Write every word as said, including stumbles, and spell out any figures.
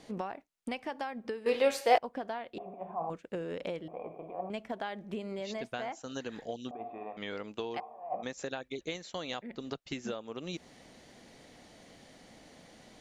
var. Ne kadar dövülürse o kadar iyi bir hamur e, elde ediliyor. Ne kadar dinlenirse. İşte ben sanırım onu beceremiyorum. Doğru. Evet. Mesela en son yaptığımda pizza hamurunu